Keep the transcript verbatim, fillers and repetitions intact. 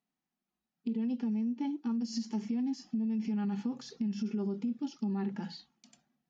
Irónicamente, ambas estaciones no mencionan a Fox en sus logotipos o marcas.